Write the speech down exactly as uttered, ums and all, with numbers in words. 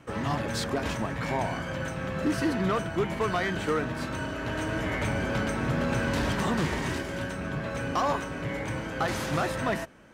Not have scratched my car. This is not good for my insurance. Oh, I smashed my...